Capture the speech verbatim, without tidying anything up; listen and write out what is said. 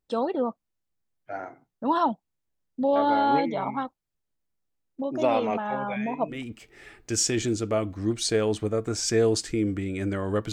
chối được, À, đúng không? Mua à, và những giỏ hoa, mua cái giờ gì mà mà cô mua hộp. make decisions about group sales without the sales team being in there or